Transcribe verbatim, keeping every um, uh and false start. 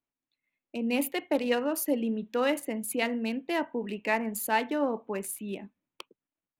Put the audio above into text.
En este período se limitó esencialmente a publicar ensayo o poesía.